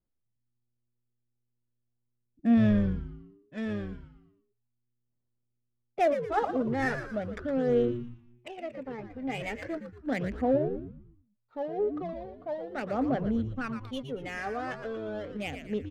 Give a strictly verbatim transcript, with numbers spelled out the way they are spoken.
อืมอืมแต่ว่าอุ่นน่ะเหมือนเคยเอ๊ะรัฐบาลชุดไหนนะคือเหมือนเขาเขาเขาเขาแบบว่าเหมือนมีความคิดอยู่นะว่าเออเนี่ยมี